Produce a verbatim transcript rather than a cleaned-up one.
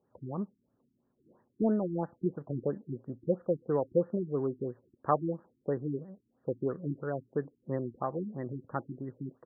One. One last piece of comfort is to push us through a portion of the week is Pablo Freire. So if you're interested in Pablo and his contributions